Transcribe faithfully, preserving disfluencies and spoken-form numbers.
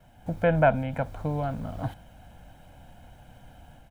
เป็นแบบนี้กับเพื่อนอะ